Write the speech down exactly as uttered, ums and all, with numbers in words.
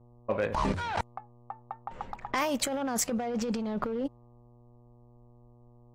হবে। এই চলো না আজকে বাইরে যে ডিনার করি।